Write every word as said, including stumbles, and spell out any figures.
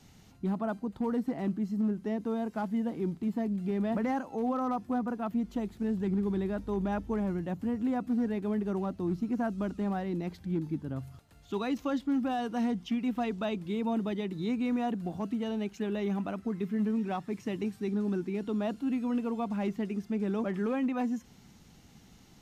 यहाँ पर आपको थोड़े से एनपीसी मिलते हैं, तो यार काफी ज्यादा एम्प्टी सा गेम है, बट यार ओवरऑल आपको यहाँ पर काफी अच्छा एक्सपीरियंस देखने को मिलेगा, तो मैं आपको डेफिनेटली आपको इसे रेकमेंड करूंगा। तो इसी के साथ बढ़ते हैं हमारे नेक्स्ट गेम की तरफ। सो गाइस फर्स्ट प्लेस पे आ जाता है G T five by game on budget. ये गेम यार बहुत ही ज्यादा नेक्स्ट लेवल है। यहाँ पर आपको डिफरेंट डिफरेंट ग्राफिक सेटिंग्स देखने को मिलती है, तो मैं तो रिकमेंड करूंगा आप हाई सेटिंग्स में खेलो, बट लो एंड डिवाइसेस